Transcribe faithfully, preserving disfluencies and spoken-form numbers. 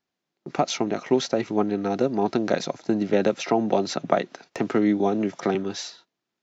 Apart from their close ties with one another, mountain guides often develop strong bonds albeit temporary ones with climbers.